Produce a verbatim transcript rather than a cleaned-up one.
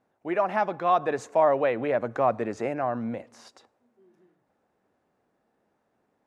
We don't have a God that is far away. We have a God that is in our midst.